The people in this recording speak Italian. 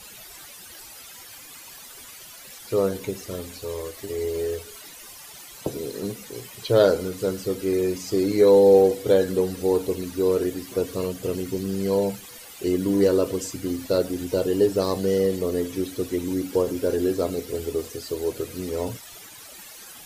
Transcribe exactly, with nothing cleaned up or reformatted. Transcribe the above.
Cioè, in che senso? Che, cioè, nel senso che se io prendo un voto migliore rispetto a un altro amico mio e lui ha la possibilità di ridare l'esame, non è giusto che lui può ridare l'esame e prendere lo stesso voto del mio?